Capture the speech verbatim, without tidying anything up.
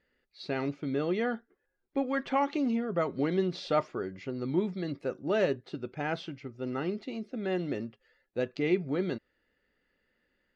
Sound familiar? But we're talking here about women's suffrage and the movement that led to the passage of the nineteenth Amendment that gave women